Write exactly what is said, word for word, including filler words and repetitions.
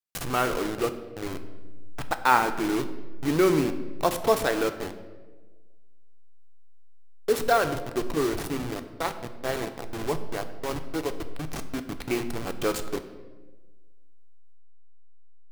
man or you lost me. Ah, Glo, you know me. Of course I love him. Mister Adipudokoro Senior sat in silence as in what he had done so that the two people claimed him had just gone.